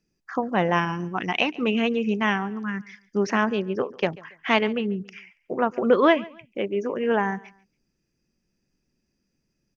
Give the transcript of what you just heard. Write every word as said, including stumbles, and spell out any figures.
Không phải là, gọi là, ép mình hay như thế nào, nhưng mà dù sao thì ví dụ, kiểu, hai đứa mình cũng là phụ nữ ấy, thì ví dụ như là